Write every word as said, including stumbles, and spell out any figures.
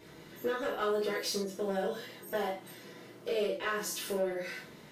not have all the directions below, but it asked for